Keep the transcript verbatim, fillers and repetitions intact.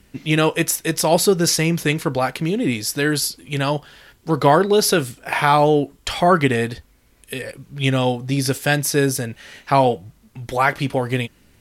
You know, it's it's also the same thing for black communities. There's, you know, regardless of how targeted, you know, these offenses and how black people are getting